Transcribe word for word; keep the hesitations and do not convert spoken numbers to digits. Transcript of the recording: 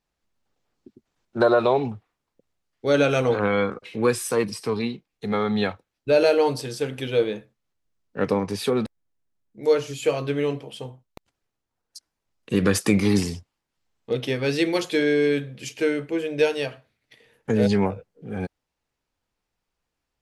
La La Land, Ouais, La La Land. euh, West Side Story et Mamma Mia. La La Land, c'est le seul que j'avais. Attends, t'es sûr de... Moi, je suis sûr à deux millions de pourcents. Et bah c'était Grizzly. Ok, vas-y, moi, je te, je te pose une dernière. Euh, Vas-y, dis-moi. Euh,